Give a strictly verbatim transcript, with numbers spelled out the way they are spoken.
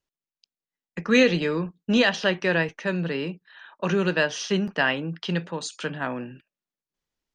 Y gwir yw, ni allai gyrraedd Cymru o rywle fel Llundain cyn y post prynhawn.